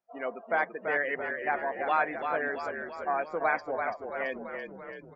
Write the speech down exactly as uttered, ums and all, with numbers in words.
You know, the fact that they're able to cap off a lot of these players, uh, so basketball, and, and, and